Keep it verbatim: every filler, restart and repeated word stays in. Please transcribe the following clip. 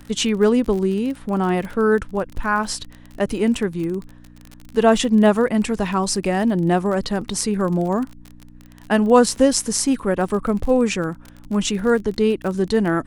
Did she really believe, when I had heard what passed at the interview, that I should never enter the house again and never attempt to see her more? And was this the secret of her composure when she heard the date of the dinner